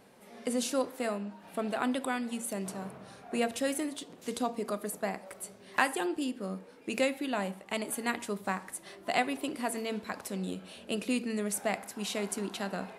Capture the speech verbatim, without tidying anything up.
is a short film from the Underground Youth Centre. We have chosen the topic of respect. As young people, we go through life and it's a natural fact that everything has an impact on you, including the respect we show to each other.